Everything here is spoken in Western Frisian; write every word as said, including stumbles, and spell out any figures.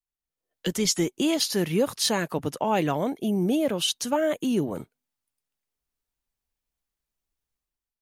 It is de earste rjochtsaak op it eilân yn mear as twa iuwen.